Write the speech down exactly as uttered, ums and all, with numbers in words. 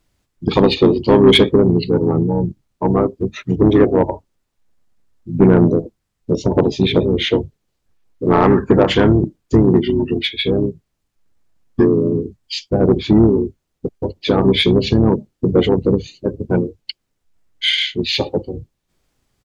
دي خلاص خلصت، هو مشاكل بالنسبة لي مع إنهم هما مش بنكونش جد مع بعض الدنيا عندنا، بس ما خلصتيش عشان الشغل. أنا عامل كده عشان تنجز مش عشان تستهدف فيه وتشعر مش الناس هنا وتبقى شغل تاني في حتة تانية. مش مش صح طبعا.